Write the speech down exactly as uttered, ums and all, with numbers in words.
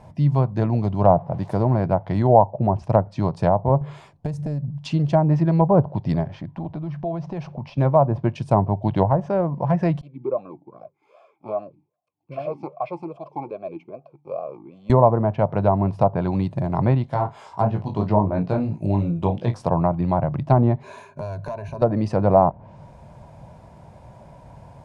perspectivă de lungă durată. Adică, domnule, dacă eu acum îți trag ție o țeapă, peste cinci ani de zile mă văd cu tine și tu te duci și povestești cu cineva despre ce ți-am făcut eu. Hai să, hai să echilibrăm lucrurile. Așa, așa se născut școala de management. Eu la vremea aceea predam în Statele Unite, în America. A început-o John Lenton, un domn extraordinar din Marea Britanie, care și-a dat demisia de la